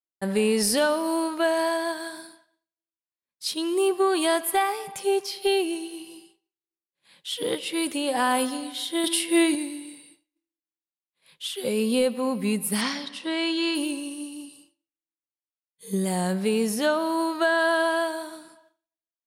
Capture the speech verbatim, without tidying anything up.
It's over， 请你不要再提起失去的爱已失去，谁也不必再追忆。Love is over，